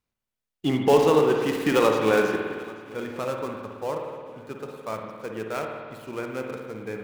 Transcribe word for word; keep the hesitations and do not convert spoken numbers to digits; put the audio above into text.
Imposa l'edifici de l'església, que li fa de contrafort i tot es fa amb serietat i solemne transcendència.